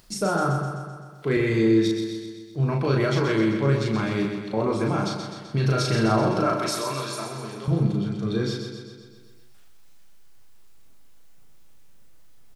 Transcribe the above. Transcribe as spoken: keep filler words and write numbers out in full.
Esta, pues uno podría sobrevivir por encima de todos los demás, mientras que en la otra, pues todos nos estamos moviendo juntos. Entonces,